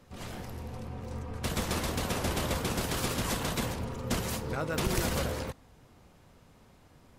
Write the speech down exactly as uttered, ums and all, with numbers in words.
Nada dura para